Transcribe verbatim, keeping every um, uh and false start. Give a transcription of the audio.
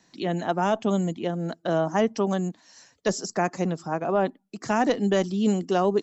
ihren Erwartungen, mit ihren äh, Haltungen. Das ist gar keine Frage. Aber gerade in Berlin, glaube